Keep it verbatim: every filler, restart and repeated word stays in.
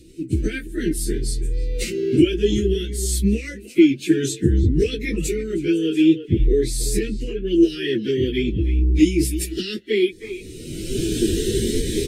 Preferences. Whether you want smart features, rugged durability, or simple reliability, these top eight